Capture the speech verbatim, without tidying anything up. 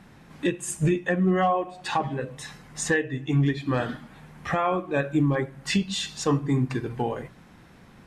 "It's the Emerald Tablet," said the Englishman, proud that he might teach something to the boy.